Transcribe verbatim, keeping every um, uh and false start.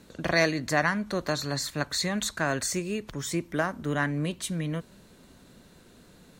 Realitzaran totes les flexions que els sigui possible durant mig minut.